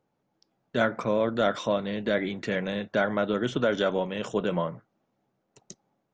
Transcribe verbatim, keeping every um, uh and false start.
در کار، در خانه، در اینترنت، در مدارس و در جوامع خودمان